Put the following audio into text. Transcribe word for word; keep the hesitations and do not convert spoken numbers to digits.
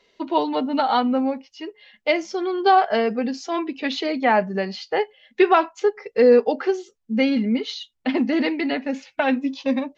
Olup olmadığını anlamak için. En sonunda, eee, böyle son bir köşeye geldiler işte. Bir baktık, eee, o kız değilmiş. Derin bir nefes verdik.